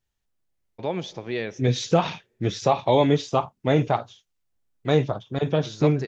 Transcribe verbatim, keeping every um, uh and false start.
الموضوع مش طبيعي يا اسطى. مش صح، مش صح، هو مش صح، ما ينفعش، ما ينفعش، ما ينفعش بالظبط. تكون.